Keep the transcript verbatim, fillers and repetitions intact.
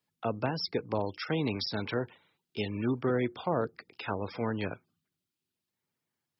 a basketball training center in Newbury Park, California.